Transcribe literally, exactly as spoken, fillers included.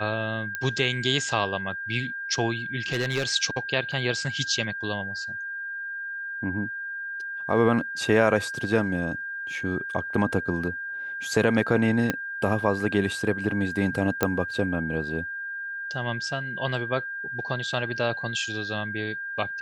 Ee, Bu dengeyi sağlamak. Bir, çoğu ülkelerin yarısı çok yerken yarısını hiç yemek bulamaması. Hı hı. Abi ben şeyi araştıracağım ya. Şu aklıma takıldı. Şu sera mekaniğini daha fazla geliştirebilir miyiz diye internetten bakacağım ben biraz ya. Tamam, sen ona bir bak. Bu konuyu sonra bir daha konuşuruz o zaman, bir bak.